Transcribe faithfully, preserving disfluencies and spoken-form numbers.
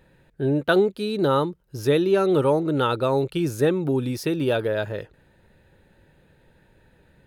न्टंकी नाम ज़ेलियांगरोंग नागाओं की ज़ेम बोली से लिया गया है।